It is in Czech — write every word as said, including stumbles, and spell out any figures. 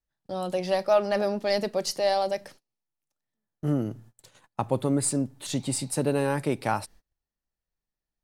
No, takže jako nevím úplně ty počty, ale tak... Hmm. A potom myslím tři tisíce jde na nějaký cast.